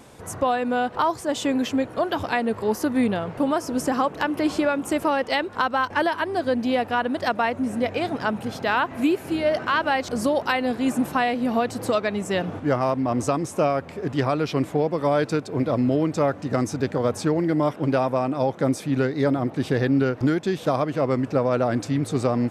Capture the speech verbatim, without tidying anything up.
Bäume, auch sehr schön geschmückt und auch eine große Bühne. Thomas, du bist ja hauptamtlich hier beim C V J M, aber alle anderen, die ja gerade mitarbeiten, die sind ja ehrenamtlich da. Wie viel Arbeit, so eine Riesenfeier hier heute zu organisieren? Wir haben am Samstag die Halle schon vorbereitet und am Montag die ganze Dekoration gemacht und da waren auch ganz viele ehrenamtliche Hände nötig. Da habe ich aber mittlerweile ein Team zusammen,